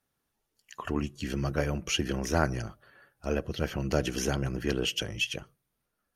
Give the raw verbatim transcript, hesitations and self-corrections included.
Króliki wymagają przywiązania, ale potrafią dać w zamian wiele szczęścia.